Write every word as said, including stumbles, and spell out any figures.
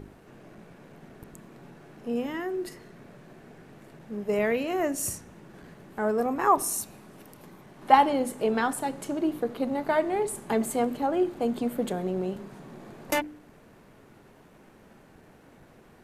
And there he is, our little mouse. That is a mouse activity for kindergartners. I'm Sam Kelly. Thank you for joining me.